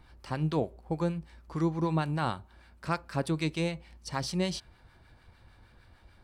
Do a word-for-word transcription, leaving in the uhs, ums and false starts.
단독 혹은 그룹으로 만나 각 가족에게 자신의